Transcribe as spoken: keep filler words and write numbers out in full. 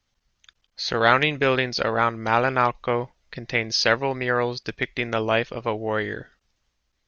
Surrounding buildings around Malinalco contain several murals depicting the life of a warrior.